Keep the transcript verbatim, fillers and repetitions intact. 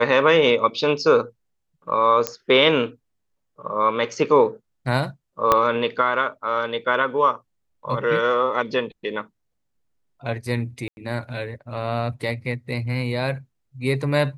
है भाई options. Spain, Mexico, हाँ। निकारा निकारागुआ और ओके। अ, अर्जेंटीना। अर्जेंटीना, अरे आ, क्या कहते हैं यार, ये तो मैं